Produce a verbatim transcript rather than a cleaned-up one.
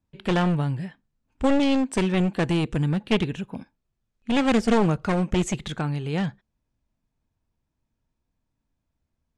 கேட்கலாம் வாங்க. பொன்னியின் செல்வன் கதையை இப்ப நம்ம கேட்டுக்கிட்டு இருக்கோம். இளவரசரும் உங்க அக்காவும் பேசிக்கிட்டு இருக்காங்க இல்லையா?